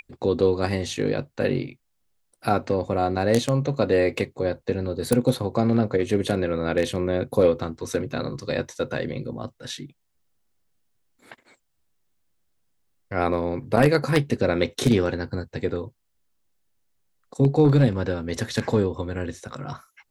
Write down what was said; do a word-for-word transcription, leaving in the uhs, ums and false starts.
こう動画編集やったり、あと、ほら、ナレーションとかで結構やってるので、それこそ他のなんか YouTube チャンネルのナレーションの声を担当するみたいなのとかやってたタイミングもあったし、あの、大学入ってからめっきり言われなくなったけど、高校ぐらいまではめちゃくちゃ声を褒められてたから。